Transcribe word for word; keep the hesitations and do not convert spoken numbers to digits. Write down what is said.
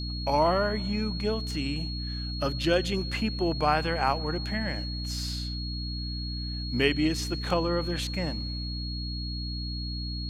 Are you guilty of judging people by their outward appearance? Maybe it's the color of their skin.